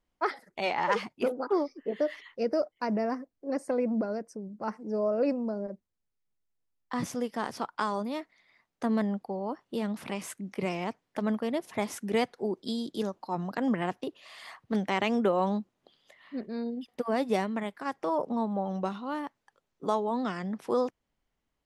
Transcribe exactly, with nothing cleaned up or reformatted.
Ya, Sumpah, itu. itu itu adalah ngeselin banget, sumpah, zolim banget. Asli Kak, soalnya temenku yang fresh grad, temenku ini fresh grad U I Ilkom kan berarti mentereng dong. Mm-mm. Itu aja mereka tuh ngomong bahwa lowongan full